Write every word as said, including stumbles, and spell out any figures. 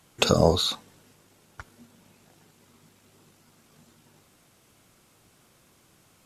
aus